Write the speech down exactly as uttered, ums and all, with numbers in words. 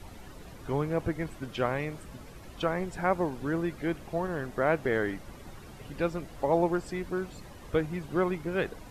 Going up against the Giants, the Giants have a really good corner in Bradbury. He doesn't follow receivers, but he's really good.